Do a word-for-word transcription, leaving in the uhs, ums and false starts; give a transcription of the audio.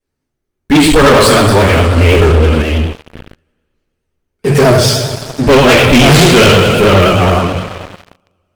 Beachboro sounds like a neighborhood name. It does. But like beach, the, the um,